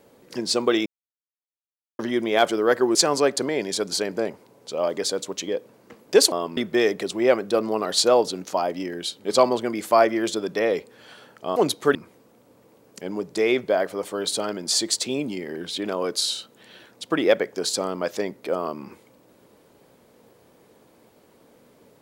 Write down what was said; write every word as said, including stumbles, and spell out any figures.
And somebody interviewed me after the record, what it sounds like to me, and he said the same thing. So I guess that's what you get. This one's pretty big because we haven't done one ourselves in five years. It's almost going to be five years to the day. Uh, this one's pretty, and with Dave back for the first time in sixteen years, you know, it's it's pretty epic this time. I think. Um,